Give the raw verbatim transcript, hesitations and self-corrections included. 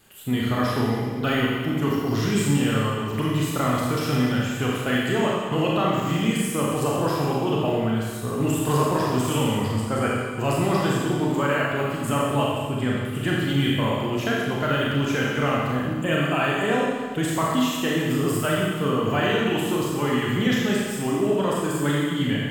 Хорошо дает путевку в жизни, в других странах совершенно иначе все обстоит дело. Но вот там ввели с позапрошлого года, по-моему, или с, ну, с позапрошлого сезона, можно сказать, возможность, грубо говоря, платить зарплату студентам. Студенты не имеют права получать, но когда они получают грант эн ай эл, то есть фактически они сдают в аренду свою внешность, свой образ и свое имя.